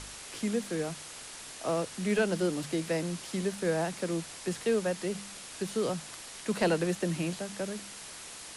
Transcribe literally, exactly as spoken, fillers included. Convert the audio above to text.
kildefører. Og lytterne ved måske ikke, hvad en kildefører er. Kan du beskrive, hvad det betyder? Du kalder det vist en handler, gør du ikke?